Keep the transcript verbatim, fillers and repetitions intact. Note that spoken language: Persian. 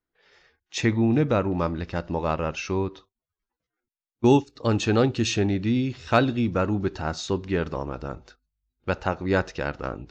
چگونه بر او مملکت مقرر شد؟ گفت آنچنان که شنیدی خلقی بر او به تعصب گرد آمدند و تقویت کردند